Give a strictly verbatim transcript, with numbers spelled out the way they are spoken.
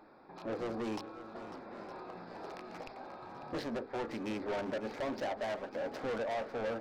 This is the this is the Portuguese one, but it's from South Africa. It's for the R four.